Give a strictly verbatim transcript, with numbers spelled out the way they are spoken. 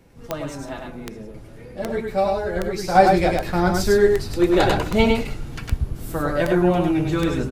playing some happy music. Every color, every size. We got concerts. We've got pink for everyone who enjoys it.